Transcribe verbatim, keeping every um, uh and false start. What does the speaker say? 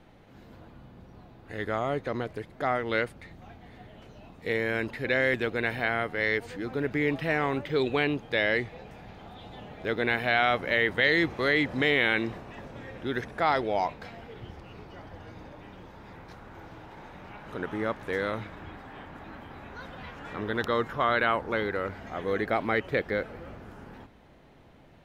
Hey guys, I'm at the Skylift, and today they're gonna have a, if you're gonna be in town till Wednesday, they're gonna have a very brave man do the skywalk. Gonna be up there. I'm gonna go try it out later. I've already got my ticket.